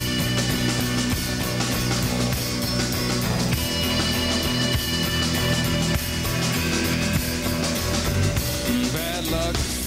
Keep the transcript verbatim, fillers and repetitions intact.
Bad luck